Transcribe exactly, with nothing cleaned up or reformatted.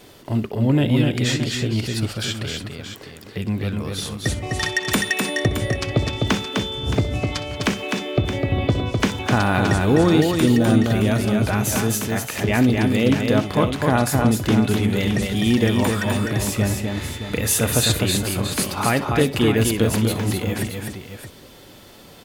Und ohne ihre Geschichte nicht zu verstehen, legen wir los. Hallo, ich bin der Andreas und das ist Erklär mir die Welt, der Podcast, mit dem du die Welt jede Woche ein bisschen besser verstehen sollst. Heute geht es bei uns um die F D F.